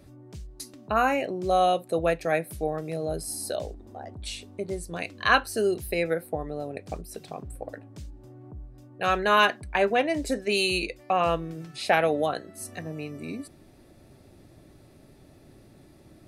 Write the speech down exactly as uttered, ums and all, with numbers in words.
I love the wet dry formula so much. It is my absolute favorite formula when it comes to Tom Ford. Now I'm not, I went into the um, shadow ones, and I mean these.